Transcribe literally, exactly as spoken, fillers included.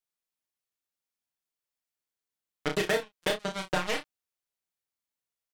Ok, même, même un arrêt.